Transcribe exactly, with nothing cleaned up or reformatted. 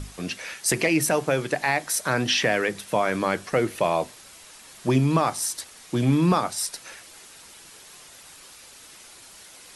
So get yourself over to X and share it via my profile. We must, we must